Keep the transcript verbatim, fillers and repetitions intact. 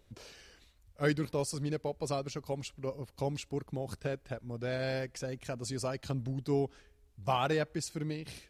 Auch durch das, dass mein Papa selber schon Kampfsport, Kampfsport gemacht hat, hat man dann gesagt, dass ich sagen kann, Budo wäre etwas für mich.